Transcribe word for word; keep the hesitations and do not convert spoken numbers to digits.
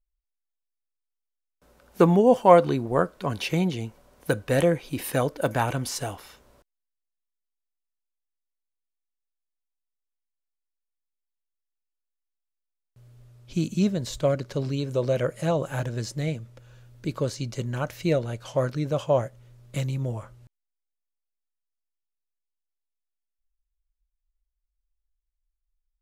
The more Hartley worked on changing, the better he felt about himself. He even started to leave the letter L out of his name because he did not feel like Hartley the Heart anymore.